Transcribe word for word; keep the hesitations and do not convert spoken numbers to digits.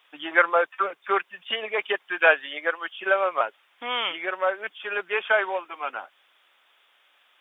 yigirma to'rtinchi yilga ketdi даже, yigirma uch yil emas. yigirma uch yili besh oy bo'ldi mana.